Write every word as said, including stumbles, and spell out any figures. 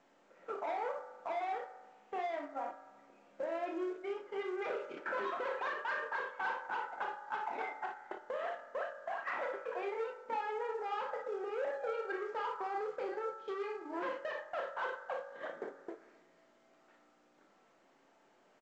O, O, Eva. Ele simplesmente... Ele então não gosta que nem o livro, ele só come sem motivo.